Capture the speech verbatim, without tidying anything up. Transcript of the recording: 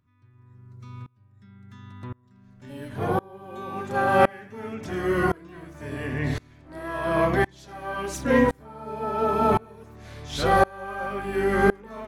Behold, I will do a new thing. Now it shall spring forth. Shall you